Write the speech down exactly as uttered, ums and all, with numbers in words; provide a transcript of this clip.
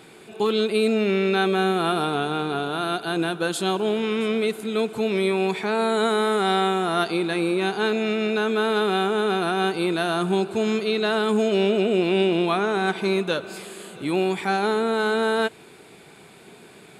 قل إنما أنا بشر مثلكم يوحى إلي أنما إلهكم إله واحد يوحى